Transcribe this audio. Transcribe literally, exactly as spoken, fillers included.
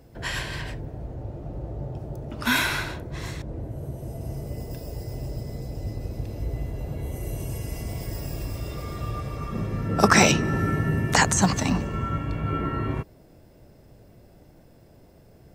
Okay, that's something.